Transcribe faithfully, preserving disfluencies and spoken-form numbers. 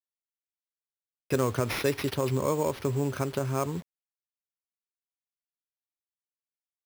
Genau, du kannst sechzigtausend Euro auf der hohen Kante haben.